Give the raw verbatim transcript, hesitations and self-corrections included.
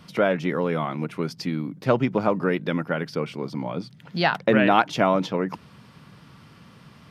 strategy early on, which was to tell people how great democratic socialism was. Yeah. And right. not challenge Hillary Clinton.